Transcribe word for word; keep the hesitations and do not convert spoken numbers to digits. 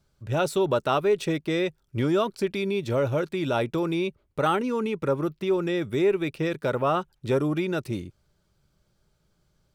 અભ્યાસો બતાવે છે કે, ન્યૂયોર્ક સિટીની ઝળહળતી લાઈટોની, પ્રાણીઓની પ્રવૃત્તિઓને વેરવિખેર કરવા, જરૂરી નથી.